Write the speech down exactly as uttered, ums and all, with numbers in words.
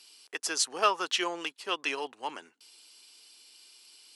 It's as well that you only killed the old woman.